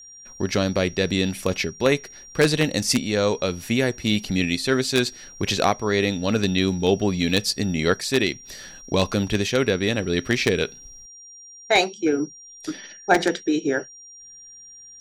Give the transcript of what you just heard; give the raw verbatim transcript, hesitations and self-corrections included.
We're joined by Debian Fletcher Blake, President and C E O of V I P Community Services, which is operating one of the new mobile units in New York City. Welcome to the show, Debian. I really appreciate it. Thank you. Pleasure to be here.